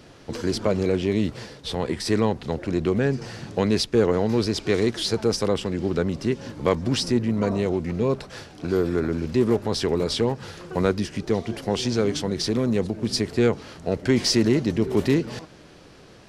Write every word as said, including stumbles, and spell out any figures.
L'Espagne et l'Algérie sont excellentes dans tous les domaines. On espère, on ose espérer que cette installation du groupe d'amitié va booster d'une manière ou d'une autre le, le, le développement de ces relations. On a discuté en toute franchise avec son Excellence. Il y a beaucoup de secteurs, on peut exceller des deux côtés.